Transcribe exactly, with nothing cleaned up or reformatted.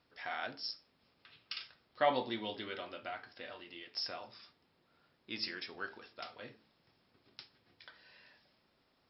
pads. Probably we'll do it on the back of the L E D itself. Easier to work with that way.